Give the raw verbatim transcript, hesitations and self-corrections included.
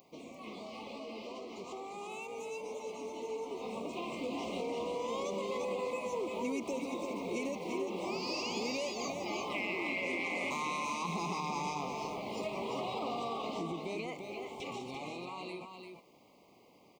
Wait, wait, wait. Eat it, eat it. Eat it, eat it. Ah. Is it bitter?